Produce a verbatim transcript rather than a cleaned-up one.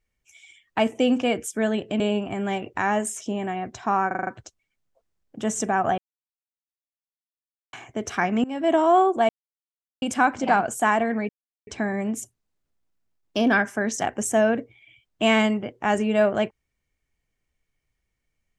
I think it's really interesting, and like as he and I have talked just about like the timing of it all, like we talked yeah. about Saturn returns in our first episode, and as you know, like